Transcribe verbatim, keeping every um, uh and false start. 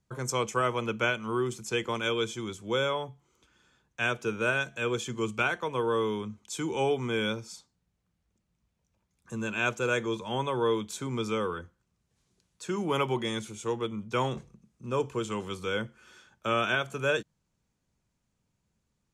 Arkansas traveling to Baton Rouge to take on L S U as well. After that, L S U goes back on the road to Ole Miss. And then after that goes on the road to Missouri. Two winnable games for sure, but don't no pushovers there. Uh, after that,